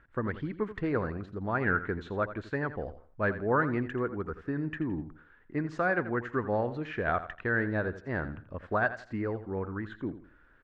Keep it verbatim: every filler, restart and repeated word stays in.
From a heap of tailings, the miner can select a sample by boring into it with a thin tube, inside of which revolves a shaft carrying at its end a flat steel rotary scoop.